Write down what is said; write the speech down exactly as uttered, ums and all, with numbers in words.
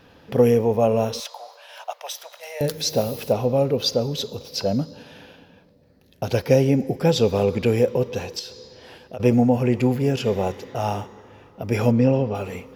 projevoval lásku a postupně je vtahoval do vztahu s otcem a také jim ukazoval, kdo je otec, aby mu mohli důvěřovat a aby ho milovali.